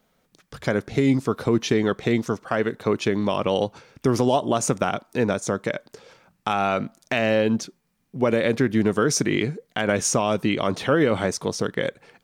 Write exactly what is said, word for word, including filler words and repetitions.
kind of paying for coaching or paying for private coaching model, there was a lot less of that in that circuit. Um, and when I entered university and I saw the Ontario high school circuit,